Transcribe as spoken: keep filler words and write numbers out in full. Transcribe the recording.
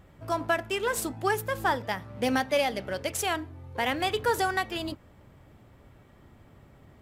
compartir la supuesta falta de material de protección para médicos de una clínica